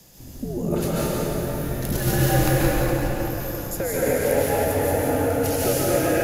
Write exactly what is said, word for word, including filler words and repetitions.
Sorry.